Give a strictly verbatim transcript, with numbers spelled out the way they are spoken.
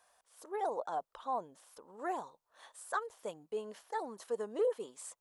Thrill upon thrill. Something being filmed for the movies.